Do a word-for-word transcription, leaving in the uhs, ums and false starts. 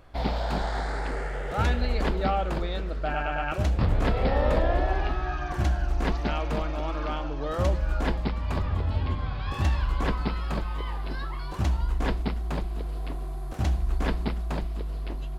Finally, we are to win the battle. It's now going on around the world.